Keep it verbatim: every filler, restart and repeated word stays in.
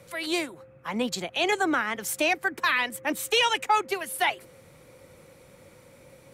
for you. I need you to enter the mind of Stanford Pines and steal the code to his safe.